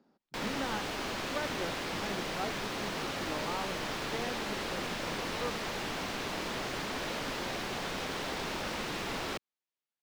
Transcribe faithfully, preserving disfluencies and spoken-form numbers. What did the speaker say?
Do not threaten us behind his righteousness, but should allow us to stand in the presence of the perfect.